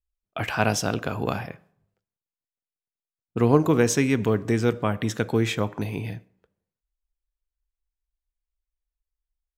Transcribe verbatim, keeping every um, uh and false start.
अठारह साल का हुआ है। रोहन को वैसे ये बर्थडेज और पार्टीज का कोई शौक नहीं है।